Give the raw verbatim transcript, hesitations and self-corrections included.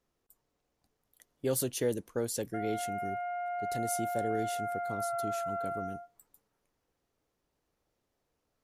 He also chaired the pro-segregation group, the Tennessee Federation for Constitutional Government.